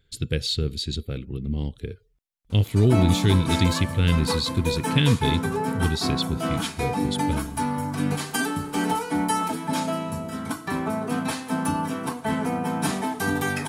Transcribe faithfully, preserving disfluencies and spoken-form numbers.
the best services available in the market. After all, ensuring that the D C plan is as good as it can be would assist with future workforce planning.